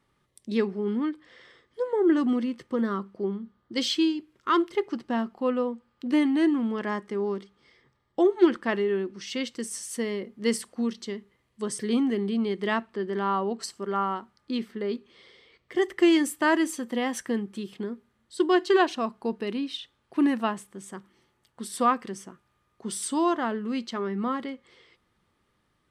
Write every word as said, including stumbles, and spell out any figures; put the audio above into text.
Eu unul nu m-am lămurit până acum, deși am trecut pe acolo de nenumărate ori. Omul care reușește să se descurce, văslind în linie dreaptă de la Oxford la Iffley, cred că e în stare să trăiască în tihnă, sub același acoperiș, cu nevastă sa, cu soacră sa, cu sora lui cea mai mare